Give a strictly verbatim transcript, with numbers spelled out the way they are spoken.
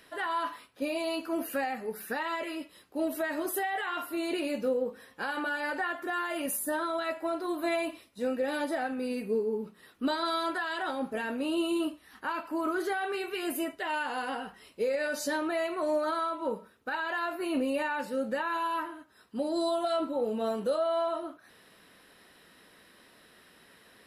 Quem com ferro fere, com ferro será ferido. A maior da traição é quando vem de um grande amigo. Mandaram pra mim a coruja me visitar. Eu chamei Mulambo para vir me ajudar. Mulambo mandou